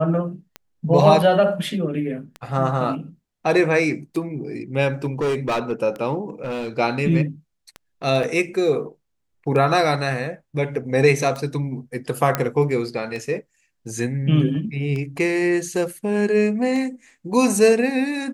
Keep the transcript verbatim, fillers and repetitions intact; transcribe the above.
Hello. बहुत बहुत। ज्यादा खुशी हो रही है हाँ हाँ। लिटरली। अरे भाई तुम, मैं तुमको एक बात बताता हूँ। अ, गाने में हम्म। अ, एक पुराना गाना है, बट मेरे हिसाब से तुम इत्तेफाक रखोगे उस गाने से। हम्म। जिंदगी के सफर में गुजर